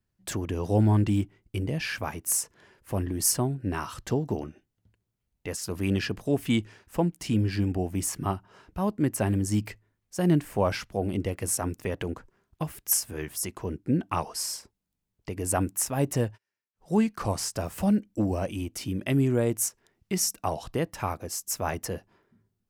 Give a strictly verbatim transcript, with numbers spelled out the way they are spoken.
Tour de Romandie in der Schweiz, von Luçon nach Turgon. Der slowenische Profi vom Team Jumbo-Visma baut mit seinem Sieg seinen Vorsprung in der Gesamtwertung auf zwölf Sekunden aus. Der Gesamtzweite, Rui Costa von U A E Team Emirates, ist auch der Tageszweite.